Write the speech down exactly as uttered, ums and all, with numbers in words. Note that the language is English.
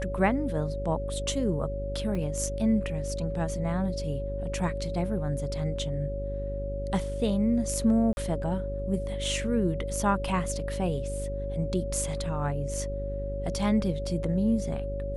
Grenville's box too, a curious, interesting personality, attracted everyone's attention. A thin, small figure with a shrewd, sarcastic face and deep-set eyes, attentive to the music,